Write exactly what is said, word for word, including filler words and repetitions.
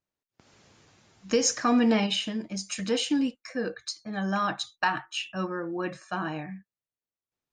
This combination is traditionally cooked in a large batch over a wood fire.